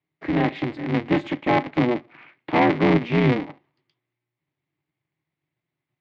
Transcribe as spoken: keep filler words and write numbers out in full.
connections in the district capital of Dangojiu.